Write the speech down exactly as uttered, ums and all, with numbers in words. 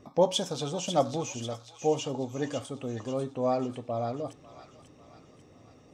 Απόψε θα σας δώσω ένα μπούσουλα πόσο εγώ βρήκα αυτό το υγρό ή το άλλο ή το παράλληλο.